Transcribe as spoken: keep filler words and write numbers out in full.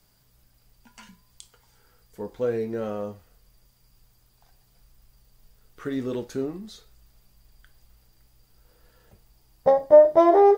for playing uh, pretty little tunes.